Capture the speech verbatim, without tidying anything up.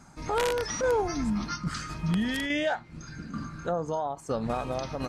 Yeah! That was awesome. I don't know, I